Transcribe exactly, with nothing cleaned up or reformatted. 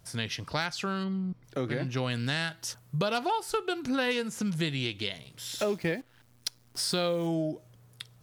Assassination Classroom. Okay. Been enjoying that. But I've also been playing some video games. Okay. So